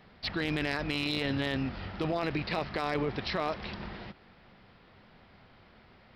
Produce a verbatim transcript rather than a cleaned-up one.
screaming at me, and then the wannabe tough guy with the truck.